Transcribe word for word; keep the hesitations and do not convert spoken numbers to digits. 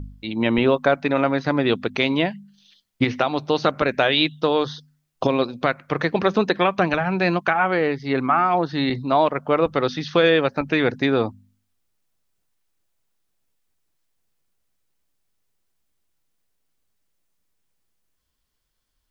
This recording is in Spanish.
y mi amigo acá tenía una mesa medio pequeña y estábamos todos apretaditos con los, pa- ¿por qué compraste un teclado tan grande? No cabes, y el mouse, y no recuerdo, pero sí fue bastante divertido.